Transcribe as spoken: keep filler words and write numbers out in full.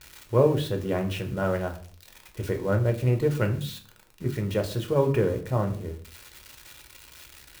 "Well," said the Ancient Mariner, "if it won't make any difference, you can just as well do it, can't you?"